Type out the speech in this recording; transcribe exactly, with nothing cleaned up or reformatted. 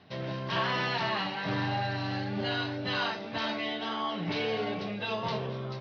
I knock, knock, knocking on heaven's door.